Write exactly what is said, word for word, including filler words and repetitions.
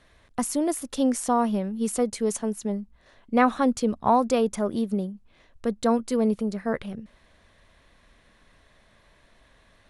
As soon as the king saw him, he said to his huntsman, "Now hunt him all day till evening, but don't do anything to hurt him."